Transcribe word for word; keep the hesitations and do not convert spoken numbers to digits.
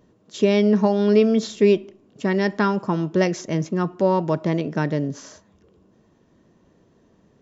Cheang Hong Lim Street Chinatown Complex and Singapore Botanic Gardens